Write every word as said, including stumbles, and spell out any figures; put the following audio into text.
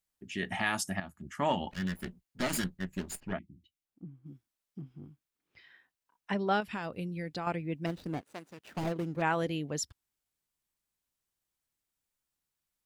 It has to have control, and if it doesn't, it feels threatened. Mm-hmm. Mm-hmm. I love how in your daughter you had mentioned that sense of trilinguality was